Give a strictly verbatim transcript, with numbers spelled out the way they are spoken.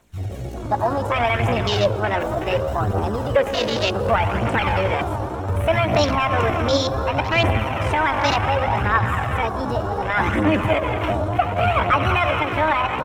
The only time I've ever seen a D J run a day before. I need to go see a D J before I can try to do this. Similar thing happened with me, and the first show I played, I played with a mouse. So I D J'd with a mouse. I didn't have a controller.